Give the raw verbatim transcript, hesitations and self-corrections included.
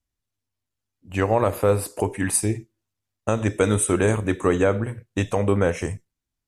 Durant la phase propulsée, un des panneaux solaires déployables est endommagé.